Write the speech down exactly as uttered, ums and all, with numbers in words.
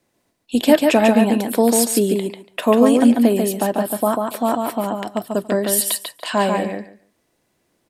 He kept, he kept driving, driving at full speed, speed totally unfazed by the flop, flop, flop of the burst tire.